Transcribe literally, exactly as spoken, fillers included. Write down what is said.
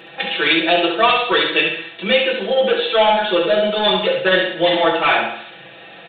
tree as the cross bracing to make this a little bit stronger so it doesn't go and get bent one more time.